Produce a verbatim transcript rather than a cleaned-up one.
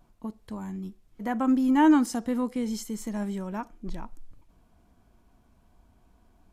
otto anni. Da bambina non sapevo che esistesse la viola, già.